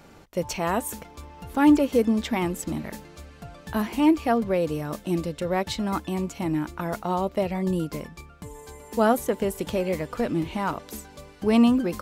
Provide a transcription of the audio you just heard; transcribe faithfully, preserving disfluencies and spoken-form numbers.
The task? Find a hidden transmitter. A handheld radio and a directional antenna are all that are needed. While sophisticated equipment helps, winning requires